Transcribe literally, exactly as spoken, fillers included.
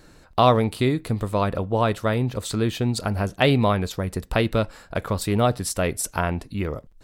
R and Q can provide a wide range of solutions and has A- rated paper across the United States and Europe.